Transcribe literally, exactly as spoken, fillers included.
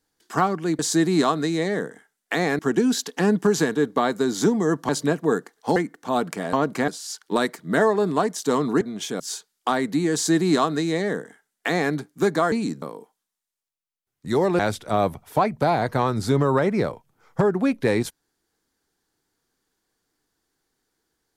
Proudly City on the Air. And produced and presented by the Zoomer Podcast Network. Great podcast podcasts like Marilyn Lightstone Written Shows, Idea City on the Air, and The Garrido. Your list of Fight Back on Zoomer Radio. Heard weekdays